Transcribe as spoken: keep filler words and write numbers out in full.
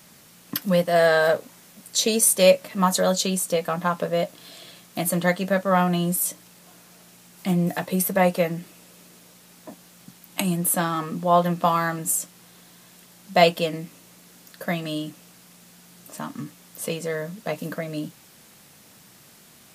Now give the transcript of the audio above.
with a cheese stick, mozzarella cheese stick on top of it, and some turkey pepperonis, and a piece of bacon, and some Walden Farms bacon creamy something. Caesar bacon creamy